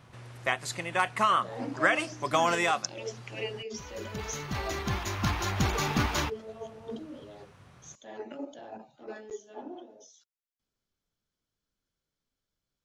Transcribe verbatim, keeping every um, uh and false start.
fat to skinny dot com. Ready? We're going to the oven.